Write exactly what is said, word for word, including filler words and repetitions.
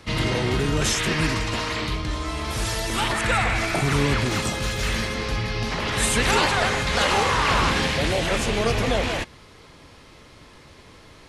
俺が仕留める。これはどうだ。この星もろとも